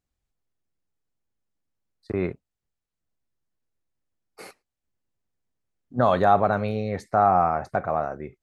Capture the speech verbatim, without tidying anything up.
Sí. No, ya para mí está, está acabada, tío.